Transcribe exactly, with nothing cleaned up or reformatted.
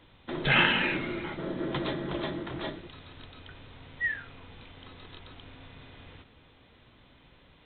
time.